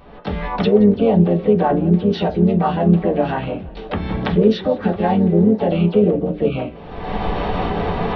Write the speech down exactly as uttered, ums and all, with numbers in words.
जो इनके अंदर से गालियों की शक्ल में बाहर निकल रहा है। देश को खतरा इन दोनों तरह के लोगों से है।